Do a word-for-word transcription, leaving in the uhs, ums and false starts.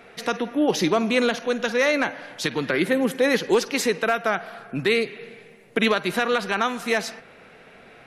statu quo, si van bien las cuentas de AENA. ¿Se contradicen ustedes? ¿O es que se trata de privatizar las ganancias